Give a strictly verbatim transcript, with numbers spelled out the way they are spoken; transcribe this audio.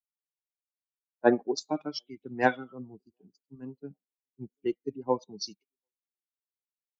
Sein Großvater spielte mehrere Musikinstrumente und pflegte die Hausmusik.